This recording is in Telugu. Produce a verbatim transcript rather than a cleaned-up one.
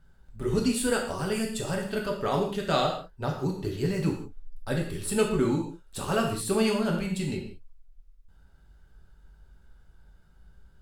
బృహదీశ్వర ఆలయ చారిత్రక ప్రాముఖ్యత నాకు తెలియలేదు. అది తెలిసినప్పుడు చాలా విస్మయం అనిపించింది.